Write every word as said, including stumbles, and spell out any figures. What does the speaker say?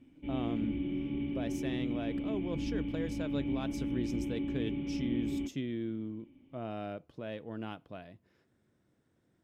um, by saying like, oh, well, sure, players have like lots of reasons they could choose to uh, play or not play.